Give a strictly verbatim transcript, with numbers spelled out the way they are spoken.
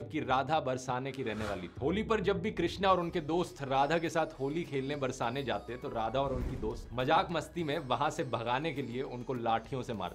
कि राधा बरसाने की रहने वाली। होली पर जब भी कृष्णा और उनके दोस्त राधा के साथ होली खेलने बरसाने जाते तो राधा और उनकी दोस्त मजाक मस्ती में वहां से भगाने के लिए उनको लाठियों से मारते।